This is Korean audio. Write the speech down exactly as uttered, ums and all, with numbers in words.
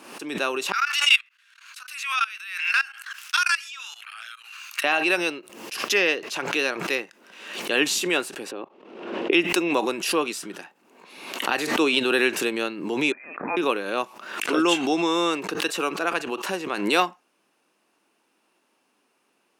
좋습니다. 우리 장한지님, 서태지와 아이들의 난 알아요. 대학 일 학년 축제 장기자랑 때 열심히 연습해서 일 등 먹은 추억이 있습니다. 아직도 이 노래를 들으면 몸이 거려요. 물론 몸은 그때처럼 따라가지 못하지만요.